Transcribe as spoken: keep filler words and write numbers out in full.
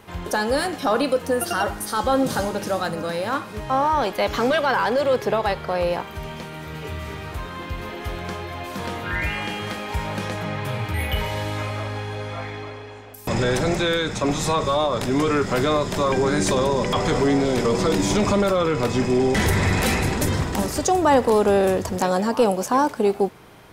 장은 별이 붙은 사 번 방으로 들어가는 거예요? 어, 이제 박물관 안으로 들어갈 거예요. 네, 현재 잠수사가 유물을 발견했다고 해서 앞에 보이는 이런 수중 카메라를 가지고 어, 수중 발굴을 담당한 학예연구사 그리고